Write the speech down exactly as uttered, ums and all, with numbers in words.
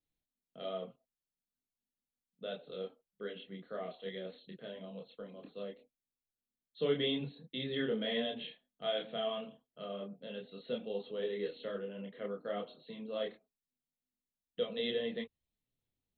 Uh, that's a bridge to be crossed, I guess, depending on what spring looks like. Soybeans, easier to manage, I have found, uh, and it's the simplest way to get started into cover crops, it seems like. Don't need anything